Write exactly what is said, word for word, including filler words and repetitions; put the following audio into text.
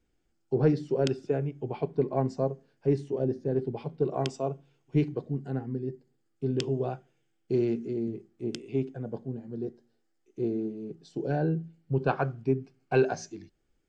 وهي السؤال الثاني وبحط الانسر، هي السؤال الثالث وبحط الانسر، وهيك بكون انا عملت اللي هو إيه إيه إيه هيك انا بكون عملت إيه سؤال متعدد الاسئله.